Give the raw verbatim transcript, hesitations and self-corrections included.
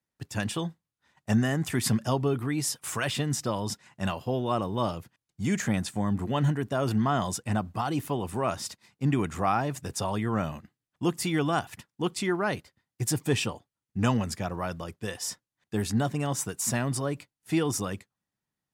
potential. And then through some elbow grease, fresh installs, and a whole lot of love, you transformed one hundred thousand miles and a body full of rust into a drive that's all your own. Look to your left. Look to your right. It's official. No one's got a ride like this. There's nothing else that sounds like, feels like,